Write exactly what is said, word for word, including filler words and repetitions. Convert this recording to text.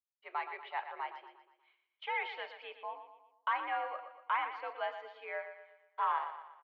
do my group chat for my team. Cherish those people. I know I am so blessed this year. Uh,